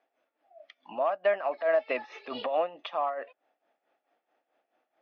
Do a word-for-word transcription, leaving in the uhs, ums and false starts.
Modern alternatives to bone char